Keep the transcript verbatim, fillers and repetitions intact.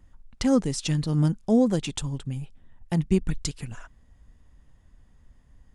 Tell this gentleman all that you told me, and be particular."